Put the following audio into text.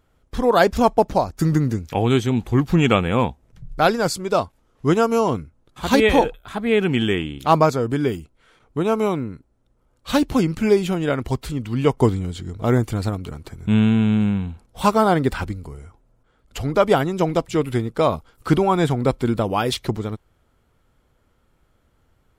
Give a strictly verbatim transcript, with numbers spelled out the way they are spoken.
프로 라이프 합법화 등등등. 어, 근데 지금 돌풍이라네요. 난리 났습니다. 왜냐면 하비에, 하이퍼 하비에르 밀레이. 아 맞아요, 밀레이. 왜냐면 하이퍼 인플레이션이라는 버튼이 눌렸거든요, 지금 아르헨티나 사람들한테는. 음. 화가 나는 게 답인 거예요. 정답이 아닌 정답 지어도 되니까 그동안의 정답들을 다 와해시켜보자는.